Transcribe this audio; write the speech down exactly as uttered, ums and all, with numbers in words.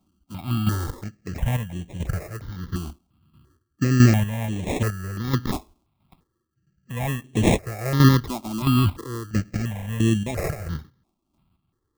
لأن الحرب وتفاعله مما لا يخلل والاستعانة عليه بالبشر